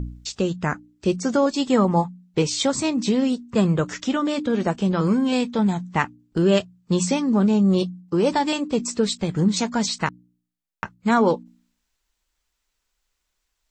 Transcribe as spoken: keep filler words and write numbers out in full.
していた鉄道事業も別所線 じゅういってんろくキロメートル だけの運営となった上、にせんごねんに上田電鉄として分社化した。なお、